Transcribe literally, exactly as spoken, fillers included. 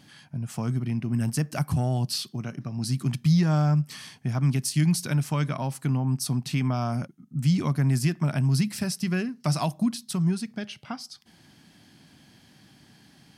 eine Folge über den Dominant-Septakkord oder über Musik und Bier. Wir haben jetzt jüngst eine Folge aufgenommen zum Thema, wie organisiert man ein Musikfestival, was auch gut zum Music Match passt.